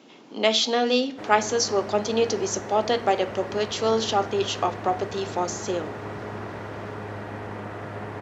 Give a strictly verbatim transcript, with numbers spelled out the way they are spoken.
Nationally, prices will continue to be supported by the perpetual shortage of property for sale.